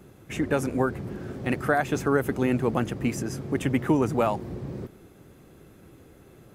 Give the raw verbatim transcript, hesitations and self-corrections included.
chute doesn't work, and it crashes horrifically into a bunch of pieces, which would be cool as well.